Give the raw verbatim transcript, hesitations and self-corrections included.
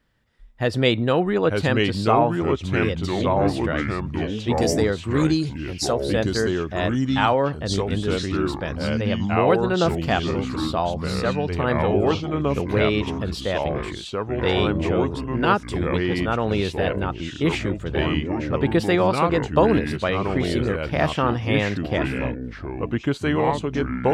has made no real attempt to solve the because they are greedy and self-centered at our and the industry's expense. They have more than enough capital to solve several times over the wage and staffing issues. They chose not to because not only is that not the issue for them, but because they also get bonus by increasing their cash on hand cash flow. But because they also get bonus